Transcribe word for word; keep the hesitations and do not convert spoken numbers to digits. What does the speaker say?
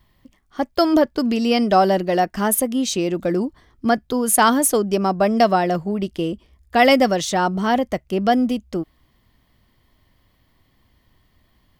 ಹತ್ತೊಂಬತ್ತು ಬಿಲಿಯನ್ ಡಾಲರ್ಗಳ ಖಾಸಗಿ ಷೇರುಗಳು ಮತ್ತು ಸಾಹಸೋದ್ಯಮ ಬಂಡವಾಳ ಹೂಡಿಕೆ ಕಳೆದ ವರ್ಷ ಭಾರತಕ್ಕೆ ಬಂದಿತ್ತು.